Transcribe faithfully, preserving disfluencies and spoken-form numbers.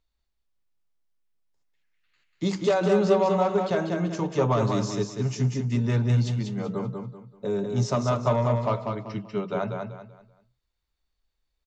İlk geldiğim zamanlarda kendimi çok yabancı hissettim. Çünkü dillerini hiç bilmiyordum. Ee, insanlar tamamen farklı bir kültürden.